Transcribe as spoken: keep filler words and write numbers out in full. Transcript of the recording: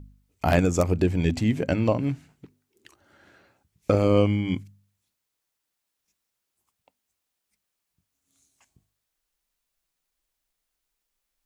eine Sache definitiv ändern. Ähm,